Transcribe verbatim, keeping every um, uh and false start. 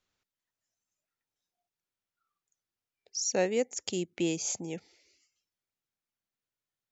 советские песни